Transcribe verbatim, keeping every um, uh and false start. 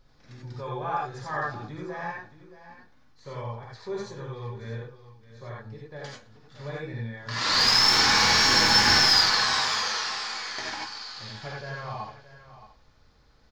You can go up. It's hard to do that. So I twist it a little bit so I can get that blade in there and cut that off.